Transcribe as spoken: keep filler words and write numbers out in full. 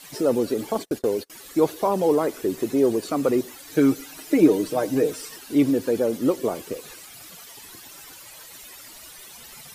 levels in hospitals, you're far more likely to deal with somebody who feels like this, even if they don't look like it.